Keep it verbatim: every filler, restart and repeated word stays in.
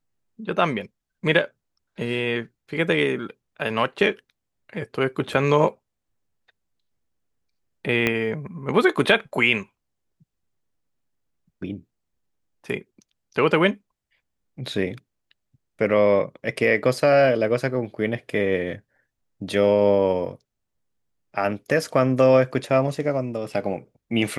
Yo también. Mira, eh, fíjate que el- anoche estuve escuchando, eh, me puse a escuchar Queen, Queen. sí. ¿Te gusta Queen? Sí, pero es que cosa, la cosa con Queen es que yo antes cuando escuchaba música, cuando, o sea, como mi